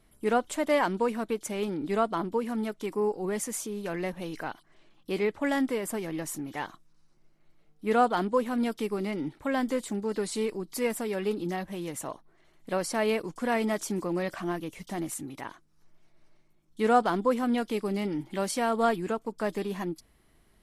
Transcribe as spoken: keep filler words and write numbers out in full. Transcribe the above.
유럽 최대 안보협의체인 유럽안보협력기구 오에스씨 연례회의가 이일 폴란드에서 열렸습니다. 유럽안보협력기구는 폴란드 중부도시 우츠에서 열린 이날 회의에서 러시아의 우크라이나 침공을 강하게 규탄했습니다. 유럽안보협력기구는 러시아와 유럽 국가들이 함께